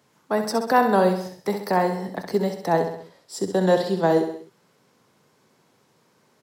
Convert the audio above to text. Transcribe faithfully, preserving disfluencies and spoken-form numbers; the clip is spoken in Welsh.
Faint o gannoedd, degau ac unedau sydd yn y rhifau?